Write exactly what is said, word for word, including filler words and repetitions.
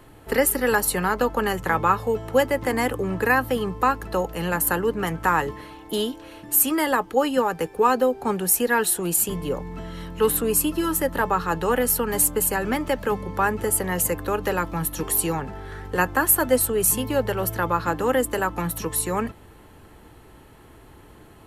estrés relacionado con el trabajo puede tener un grave impacto en la salud mental y, sin el apoyo adecuado, conducir al suicidio. Los suicidios de trabajadores son especialmente preocupantes en el sector de la construcción. La tasa de suicidio de los trabajadores de la construcción